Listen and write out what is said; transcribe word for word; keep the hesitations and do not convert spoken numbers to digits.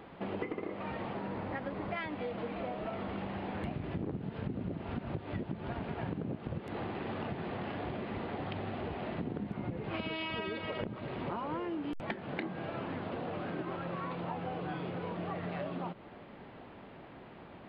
它都是这样子直接的。